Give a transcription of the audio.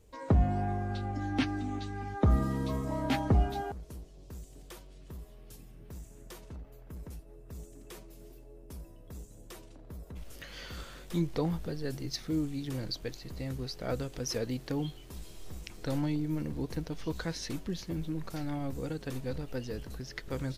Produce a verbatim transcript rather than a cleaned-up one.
Então, rapaziada, esse foi o vídeo, mano. Espero que vocês tenham gostado, rapaziada. Então, tamo aí, mano. Vou tentar focar cem por cento no canal agora, tá ligado, rapaziada? Com esse equipamento